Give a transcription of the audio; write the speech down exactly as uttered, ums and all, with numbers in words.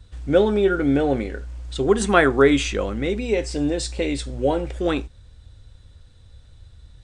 millimeter to millimeter. So what is my ratio? And maybe it's in this case one point